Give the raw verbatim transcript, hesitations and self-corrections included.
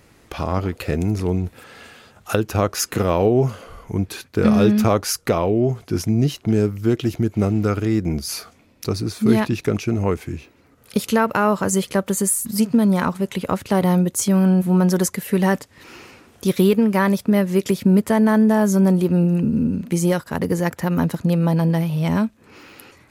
Paare kennen, so ein Alltagsgrau und der mhm. Alltagsgau des nicht mehr wirklich miteinander Redens. Das ist, fürchte ich, ja. ganz schön häufig. Ich glaube auch. Also ich glaube, das ist, sieht man ja auch wirklich oft leider in Beziehungen, wo man so das Gefühl hat, die reden gar nicht mehr wirklich miteinander, sondern leben, wie Sie auch gerade gesagt haben, einfach nebeneinander her.